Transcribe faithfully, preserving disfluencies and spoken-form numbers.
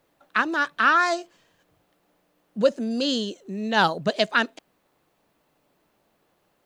I'm not, I, with me, no. But if I'm